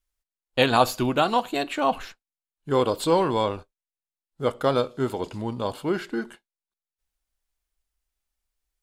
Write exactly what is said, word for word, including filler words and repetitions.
El hast du da noch jetzt, George? Ja, dat soll wel. Wir können über het Mund nach Frühstück.